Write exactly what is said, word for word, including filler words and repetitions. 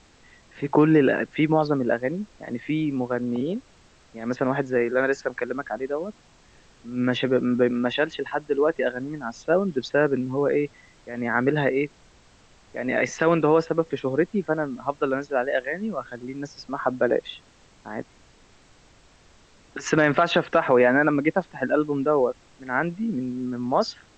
في كل الأ- في معظم الاغاني، يعني في مغنيين، يعني مثلا واحد زي اللي انا لسه مكلمك عليه دوت، ما شب... ما شالش لحد دلوقتي اغانيه من على الساوند بسبب ان هو ايه، يعني عاملها ايه، يعني الساوند هو سبب في شهرتي، فانا هفضل انزل عليه اغاني واخليه الناس تسمعها ببلاش عادي. بس ما ينفعش افتحه، يعني انا لما جيت افتح الالبوم دوت من عندي من من مصر،